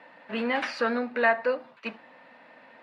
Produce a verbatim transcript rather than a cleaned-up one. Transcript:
Sardinas son un plato típico.